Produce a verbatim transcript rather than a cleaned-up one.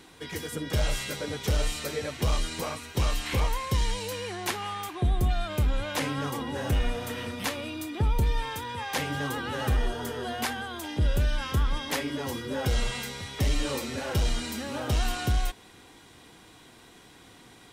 Give it some dust, step in the trust, ready to bump, bump, bump, bump. Hey, whoa, whoa. Ain't no love, ain't no love, ain't no love, ain't no love, ain't no love.